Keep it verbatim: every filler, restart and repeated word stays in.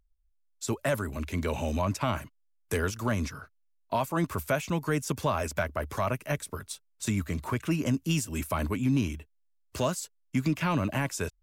so everyone can go home on time. There's Grainger, offering professional-grade supplies backed by product experts so you can quickly and easily find what you need. Plus, you can count on access